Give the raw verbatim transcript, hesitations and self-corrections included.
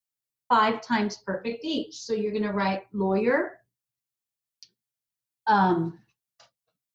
five times perfect each. So you're going to write lawyer, um,